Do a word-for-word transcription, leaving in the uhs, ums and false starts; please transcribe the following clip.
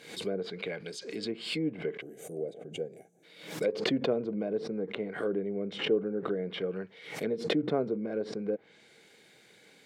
medicine cabinets is a huge victory for West Virginia. That's two tons of medicine that can't hurt anyone's children or grandchildren, and it's two tons of medicine that